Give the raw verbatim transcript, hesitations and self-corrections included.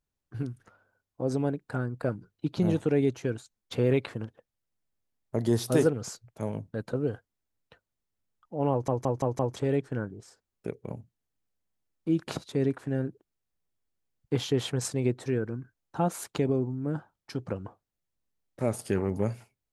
O zaman kankam ikinci Heh. tura geçiyoruz. Çeyrek final. Ha, Hazır geçtik. mısın? Tamam. E tabii. on altı altı altı altı altı çeyrek finaldeyiz. Yapalım. İlk çeyrek final eşleşmesini getiriyorum. Tas kebabı mı, çupra mı? Tas kebabı.